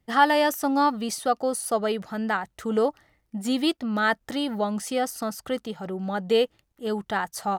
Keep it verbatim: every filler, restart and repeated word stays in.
मेघालयसँग विश्वको सबैभन्दा ठुलो जीवित मातृवंशीय संस्कृतिहरूमध्ये एउटा छ।